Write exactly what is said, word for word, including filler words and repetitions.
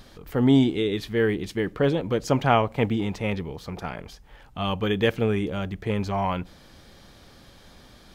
For me, it's very it's very present, but somehow can be intangible sometimes. Uh, but it definitely uh, depends on